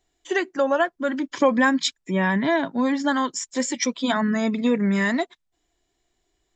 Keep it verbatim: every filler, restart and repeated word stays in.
Sürekli olarak böyle bir problem çıktı yani. O yüzden o stresi çok iyi anlayabiliyorum yani.